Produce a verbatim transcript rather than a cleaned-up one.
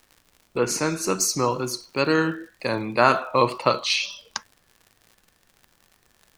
The sense of smell is better than that of touch.